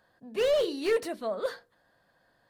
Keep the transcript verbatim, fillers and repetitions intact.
Beautiful!